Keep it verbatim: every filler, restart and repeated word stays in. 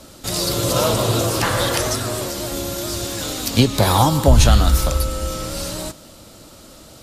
ये पैगाम पहुंचाना था।